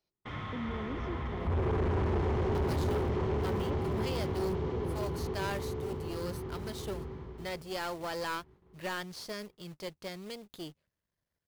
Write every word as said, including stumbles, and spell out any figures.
ꯃꯃꯤ ꯀꯨꯝꯍꯩ ꯑꯗꯨ ꯐꯣꯛꯁ ꯁ꯭ꯇꯥꯔ ꯁ꯭ꯇꯨꯗꯤꯑꯣꯁ ꯑꯃꯁꯨꯡ ꯅꯥꯗꯤꯌꯥꯗꯋꯥꯂꯥ ꯒ꯭ꯔꯥꯟꯗꯁꯟ ꯑꯦꯟꯇꯔꯇꯦꯟꯃꯦꯟꯠꯀꯤ